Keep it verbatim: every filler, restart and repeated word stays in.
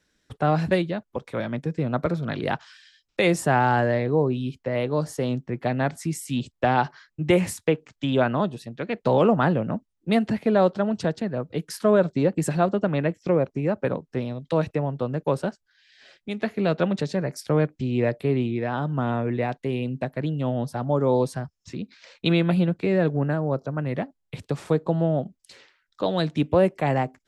gustabas de ella, porque obviamente tiene una personalidad pesada, egoísta, egocéntrica, narcisista, despectiva, ¿no? Yo siento que todo lo malo, ¿no? Mientras que la otra muchacha era extrovertida, quizás la otra también era extrovertida, pero teniendo todo este montón de cosas, mientras que la otra muchacha era extrovertida, querida, amable, atenta, cariñosa, amorosa, ¿sí? Y me imagino que de alguna u otra manera esto fue como, como el tipo de carácter